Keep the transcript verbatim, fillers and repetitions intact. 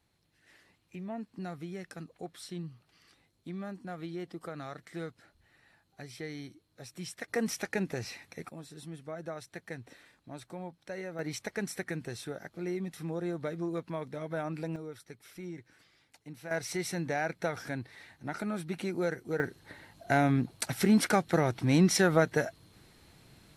Iemand na wie jy kan opsien, iemand na wie jy toe kan hardloop, as jy, as die stikkend stikkend is. Kyk, ons is mos baie daar stikkend, maar ons kom op tye wat die stikkend stikkend is. So ek wil hê jy moet vanmôre jou Bybel oopmaak, daar by Handelinge hoofstuk vier en vers ses en dertig, en, en dan gaan ons bietjie oor, oor um, vriendskap praat, mense wat